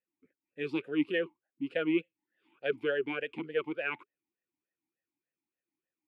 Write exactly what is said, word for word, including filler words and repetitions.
is like Riku, Mikami. I'm very bad at coming up with acronyms.